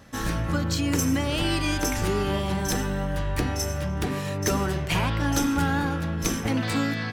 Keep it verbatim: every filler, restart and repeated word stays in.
But you've made it clear. Gonna pack 'em up and put